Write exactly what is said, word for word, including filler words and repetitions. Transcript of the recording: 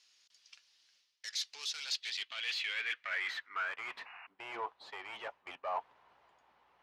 Expuso en las principales ciudades del país: Madrid, Vigo, Sevilla, Bilbao.